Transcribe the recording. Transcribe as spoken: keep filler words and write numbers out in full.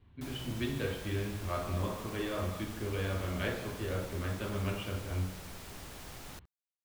Olympischen Winterspielen traten Nordkorea und Südkorea beim Eishockey als gemeinsame Mannschaft an.